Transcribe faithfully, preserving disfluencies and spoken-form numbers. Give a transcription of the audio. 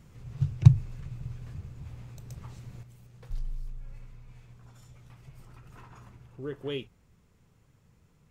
Rick, wait.